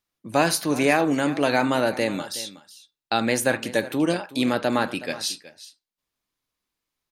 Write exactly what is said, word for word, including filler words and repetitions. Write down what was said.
Va estudiar una ampla gamma de temes, a més d'arquitectura i matemàtiques.